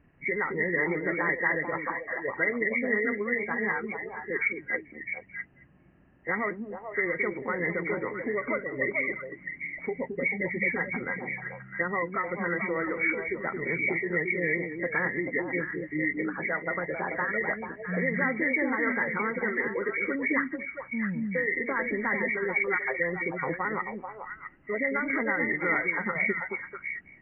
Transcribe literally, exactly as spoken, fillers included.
是老年人年纪大大的就好，我们年轻人又不容易感染，这是担心。然后这个政府官员就各种通过各种媒体苦口婆心的去劝他们，然后告诉他们说有数据表明，其实年轻人的感染率远远不低，你们还是要乖乖的在家待着。可是你知道，正正好又赶上了这个美国的春假，嗯，这一大群大学生就出来海边去狂欢了。昨天刚看到一个采访视频。